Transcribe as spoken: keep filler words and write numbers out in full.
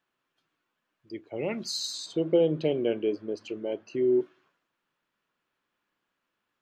The current superintendent is Mister Matthew